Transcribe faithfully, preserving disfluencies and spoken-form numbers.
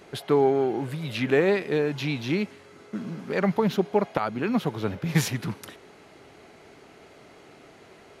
Questo vigile, eh, Gigi, era un po' insopportabile, non so cosa ne pensi tu.